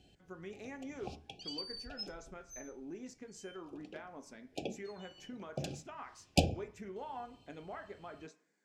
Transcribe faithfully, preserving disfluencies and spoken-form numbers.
for me and you to look at your investments and at least consider rebalancing so you don't have too much in stocks. Wait too long and the market might just